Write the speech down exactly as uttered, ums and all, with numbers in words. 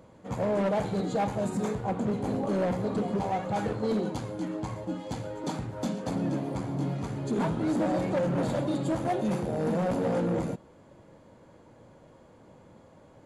Oh, that's the chairperson of Beautiful Academy. Happy birthday, Mister Children.